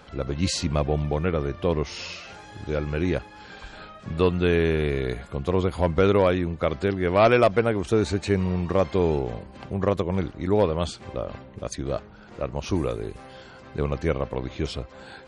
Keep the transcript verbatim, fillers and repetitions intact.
la bellísima Bombonera de Toros de Almería, donde con toros de Juan Pedro hay un cartel que vale la pena que ustedes echen un rato un rato con él. Y luego además la, la ciudad, la hermosura de, de una tierra prodigiosa